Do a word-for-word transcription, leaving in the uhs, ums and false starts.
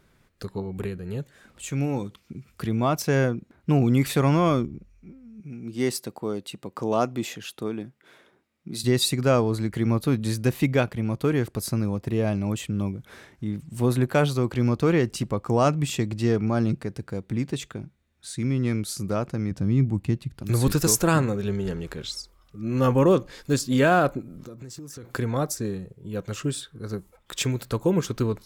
такого бреда, нет? Почему? Кремация, ну, у них все равно есть такое, типа, кладбище, что ли. Здесь всегда возле крематория, здесь дофига крематориев, пацаны, вот реально очень много. И возле каждого крематория типа кладбище, где маленькая такая плиточка с именем, с датами, там, и букетик там. Ну вот это странно для меня, мне кажется. Наоборот, то есть я относился к кремации и отношусь это к чему-то такому, что ты вот